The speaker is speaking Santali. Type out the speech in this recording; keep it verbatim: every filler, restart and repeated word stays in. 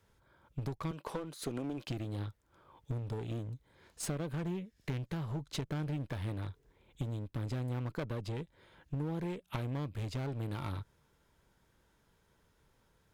ᱫᱚᱠᱟᱱ ᱠᱷᱚᱱ ᱥᱩᱱᱩᱢᱤᱧ ᱠᱤᱨᱤᱧᱟ, ᱩᱱᱫᱚ ᱤᱧ ᱥᱟᱨᱟ ᱜᱷᱟᱹᱲᱤ ᱴᱮᱱᱴᱟ ᱦᱩᱠ ᱪᱮᱛᱟᱱ ᱨᱤᱧ ᱛᱟᱦᱮᱱᱟ᱾ ᱤᱧᱤᱧ ᱯᱟᱸᱡᱟ ᱧᱟᱢ ᱟᱠᱟᱫᱟ ᱡᱮ ᱱᱚᱣᱟᱨᱮ ᱟᱭᱢᱟ ᱵᱷᱮᱡᱟᱞ ᱢᱮᱱᱟᱜᱼᱟ᱾